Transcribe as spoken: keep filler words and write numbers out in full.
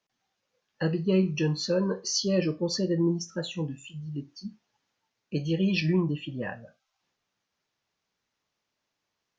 Abigail Johnson siège au conseil d'administration de Fidelity et dirige l'une des filiales.